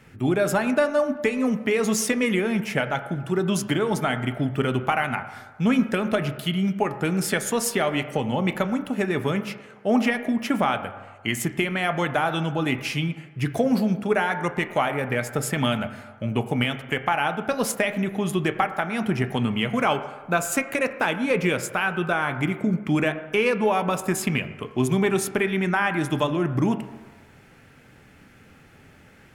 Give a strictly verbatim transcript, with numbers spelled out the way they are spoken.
Verduras ainda não têm um peso semelhante à da cultura dos grãos na agricultura do Paraná. No entanto, adquire importância social e econômica muito relevante onde é cultivada. Esse tema é abordado no boletim de conjuntura agropecuária desta semana, um documento preparado pelos técnicos do Departamento de Economia Rural da Secretaria de Estado da Agricultura e do Abastecimento. Os números preliminares do valor bruto